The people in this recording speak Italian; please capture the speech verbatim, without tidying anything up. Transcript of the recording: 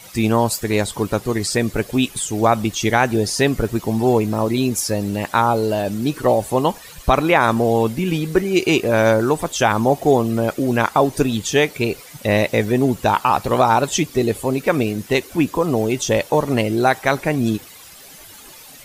i nostri ascoltatori sempre qui su A B C Radio e sempre qui con voi, Maurinsen al microfono. Parliamo di libri e eh, lo facciamo con una autrice che eh, è venuta a trovarci telefonicamente. Qui con noi c'è Ornella Calcagni.